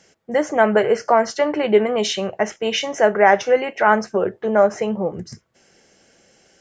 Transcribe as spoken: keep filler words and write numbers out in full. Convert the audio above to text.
This number is constantly diminishing as patients are gradually transferred to nursing homes.